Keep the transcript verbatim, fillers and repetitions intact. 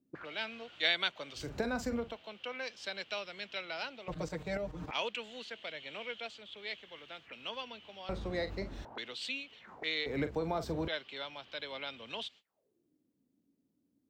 controlando, y además cuando se estén haciendo estos controles se han estado también trasladando a los pasajeros a otros buses para que no retrasen su viaje, por lo tanto no vamos a incomodar su viaje, pero sí eh, les podemos asegurar que vamos a estar evaluando no